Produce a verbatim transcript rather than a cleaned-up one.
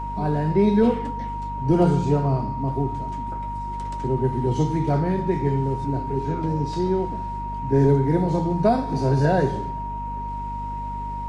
al anhelo de una sociedad más, más justa. Creo que filosóficamente, que los, la expresión de deseo de lo que queremos apuntar es a veces a eso.